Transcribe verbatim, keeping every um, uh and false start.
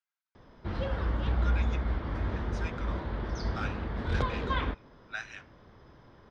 ผมก็ได้ยินถึงไส้กรอกไตและเบคอนและแฮม